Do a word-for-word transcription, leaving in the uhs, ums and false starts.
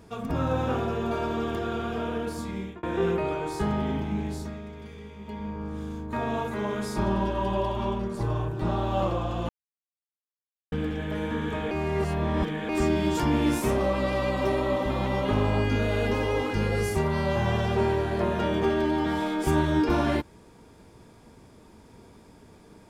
of mercy never ceasing, call for songs of love. Teach me some melodious songs, sung by